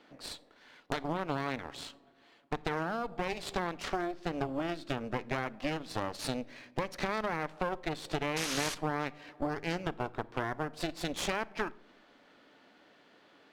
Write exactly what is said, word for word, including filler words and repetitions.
like one-liners. But they're all based on truth and the wisdom that God gives us. And that's kind of our focus today, and that's why we're in the book of Proverbs. It's in chapter